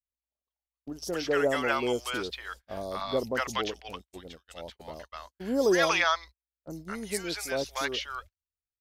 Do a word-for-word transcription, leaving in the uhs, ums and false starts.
We're just going to go, go down the list, list here. here. Uh, uh, got a bunch, got a bunch of bullet points we're going to talk about. about. Really, really, I'm, I'm, using, I'm using this lecture, lecture